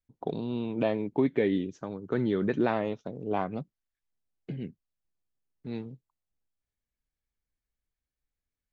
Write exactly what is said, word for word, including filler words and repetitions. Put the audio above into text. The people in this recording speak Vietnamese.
cũng đang cuối kỳ, xong rồi có nhiều deadline phải làm lắm. Ừ.